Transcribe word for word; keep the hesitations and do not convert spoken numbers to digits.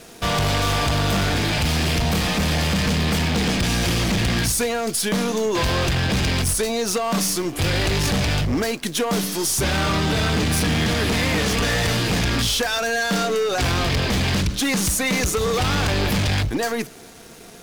Sing unto the Lord, sing his awesome praise, make a joyful sound unto his name, shout it out loud, Jesus is alive, and everything